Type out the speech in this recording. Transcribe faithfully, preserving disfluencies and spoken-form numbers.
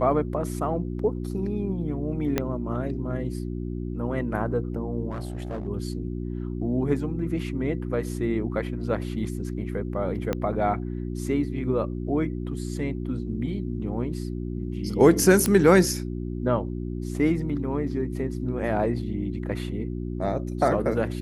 pá, vai passar um pouquinho, um milhão a mais, mas não é nada tão assustador assim. O resumo do investimento vai ser o cachê dos artistas, que a gente vai, a gente vai pagar seis vírgula oitocentos milhões de... oitocentos milhões? Não, seis milhões e oitocentos mil reais de, de cachê. Ah, tá, só cara. Dos artistas.